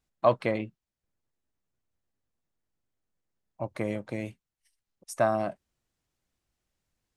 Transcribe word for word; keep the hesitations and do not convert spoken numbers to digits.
Ok, ok, ok. Está,